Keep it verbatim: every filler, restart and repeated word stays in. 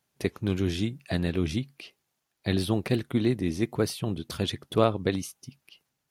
Technologie analogique, elles ont calculé des équations de trajectoire balistique.